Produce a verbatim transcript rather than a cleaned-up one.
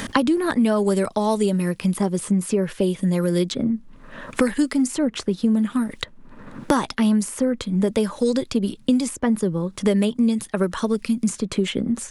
I do not know whether all the Americans have a sincere faith in their religion, for who can search the human heart? But I am certain that they hold it to be indispensable to the maintenance of Republican institutions.